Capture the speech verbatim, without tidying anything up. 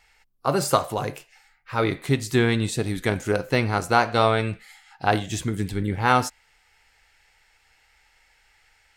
other stuff like how your kid's doing. You said he was going through that thing. How's that going? Uh, you just moved into a new house.